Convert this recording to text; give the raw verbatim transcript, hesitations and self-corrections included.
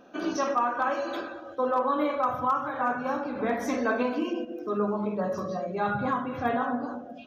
की जब बात आई तो लोगों ने एक अफवाह फैला दिया कि वैक्सीन लगेगी तो लोगों की डेथ हो जाएगी। आपके यहाँ भी फैला होगा।